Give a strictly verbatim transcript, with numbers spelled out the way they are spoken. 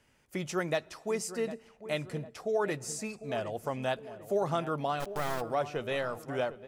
featuring that twisted and contorted seat metal from that four hundred mile per hour rush of air through that